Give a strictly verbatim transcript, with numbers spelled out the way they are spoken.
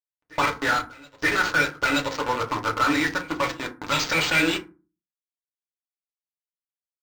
Partia, czyli nasze dane osobowe są zebrane. Jesteśmy właśnie zastraszeni.